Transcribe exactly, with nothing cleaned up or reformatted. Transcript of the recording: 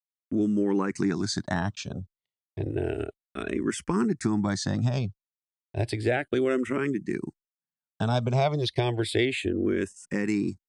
will more likely elicit action. And uh, I responded to him by saying, hey, that's exactly what I'm trying to do. And I've been having this conversation with Eddie